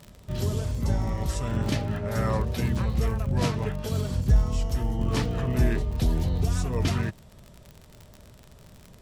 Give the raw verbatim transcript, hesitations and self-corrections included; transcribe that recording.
You know what I'm saying? Al D, my little brother. School up click. What's up, nigga?